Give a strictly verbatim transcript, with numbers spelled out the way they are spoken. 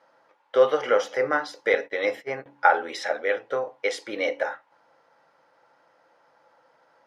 Todos los temas pertenecen a Luis Alberto Spinetta.